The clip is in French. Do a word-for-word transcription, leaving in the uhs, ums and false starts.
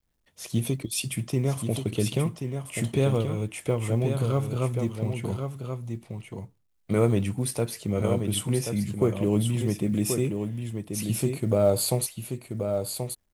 Ce qui fait que si tu t'énerves contre quelqu'un, tu perds, euh, tu perds vraiment grave, grave des points, tu vois. grave, grave des points, tu vois. Mais ouais, mais du coup, Stab, ce qui m'avait un peu saoulé, c'est que du coup, avec le rugby, je m'étais blessé. Ce qui fait que, bah, sans, ce qui fait que, bah, sans